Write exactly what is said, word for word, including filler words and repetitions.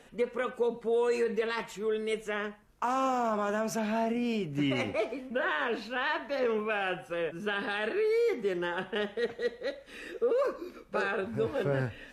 de Procopoiu de la Ciulnița. Ah, Madame Zaharidi. Da, așa te învață, Zaharidina. uh, Pardon.